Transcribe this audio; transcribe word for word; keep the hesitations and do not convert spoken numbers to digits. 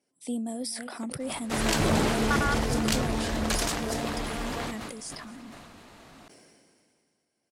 The most comprehensive collections were obtained at this time.